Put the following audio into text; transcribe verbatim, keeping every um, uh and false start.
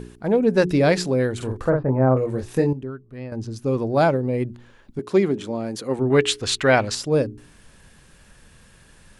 I noted that the ice layers were pressing out over thin dirt bands as though the latter made the cleavage lines over which the strata slid.